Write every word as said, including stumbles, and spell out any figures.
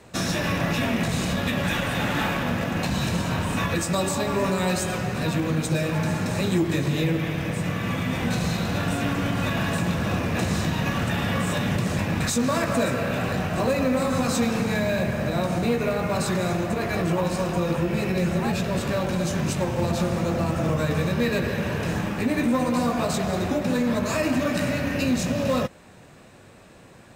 It's not synchronized, as you understand, and you can hear. Ze maakten alleen een aanpassing, uh, ja, meerdere aanpassingen aan de trekker, zoals dat uh, voor meerdere internationals geldt in de supersportklasse, maar dat laten we nog even in het midden. In ieder geval een aanpassing aan de koppeling, want eigenlijk in Zwolle